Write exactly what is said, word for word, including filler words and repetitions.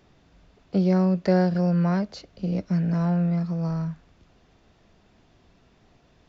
я ударил мать и она умерла